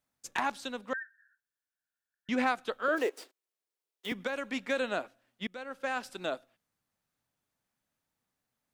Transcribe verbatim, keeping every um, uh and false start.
It's absent of grace. You have to earn it. You better be good enough. You better fast enough.